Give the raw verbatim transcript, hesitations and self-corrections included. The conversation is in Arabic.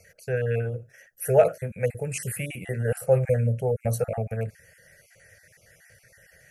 في وقت ما يكونش فيه الإخراج من الموتور مثلا أو من